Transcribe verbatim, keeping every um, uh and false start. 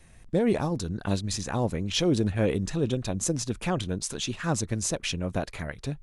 Mary Alden as Missus Alving shows in her intelligent and sensitive countenance that she has a conception of that character,